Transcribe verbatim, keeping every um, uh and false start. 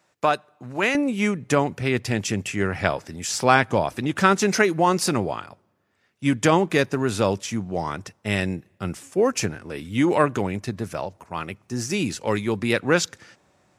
But when you don't pay attention to your health and you slack off and you concentrate once in a while, you don't get the results you want, and unfortunately, you are going to develop chronic disease, or you'll be at risk